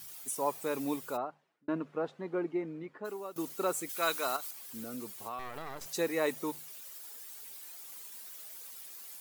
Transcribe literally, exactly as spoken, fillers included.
Software ಮೂಲಕ ನನ್ನ ಪ್ರಶ್ನೆಗಳಿಗೆ ನಿಖರವಾದ ಉತ್ತರ ಸಿಕ್ಕಾಗ ನಂಗೆ ಬಹಳ ಆಶ್ಚರ್ಯ ಆಯ್ತು.